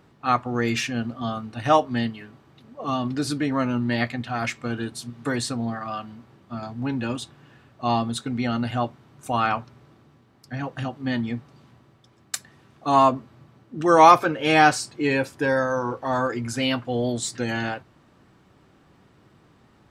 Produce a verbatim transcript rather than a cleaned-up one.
operation on the help menu. Um, this is being run on Macintosh, but it's very similar on uh, Windows. Um, it's going to be on the help file, help, help menu. Um, we're often asked if there are examples that